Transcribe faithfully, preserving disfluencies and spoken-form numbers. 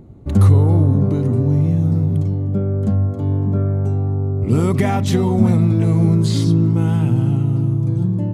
Cold bitter wind, look out your window and smile.